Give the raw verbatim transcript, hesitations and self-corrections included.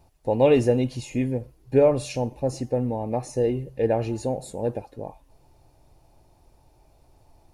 Pendant les années qui suivent, Burles chante principalement à Marseille, élargissant son répertoire.